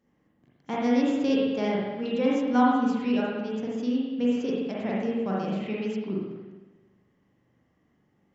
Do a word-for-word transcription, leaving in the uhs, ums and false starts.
Analysts said the region's long history of militancy makes it attractive for the extremist group.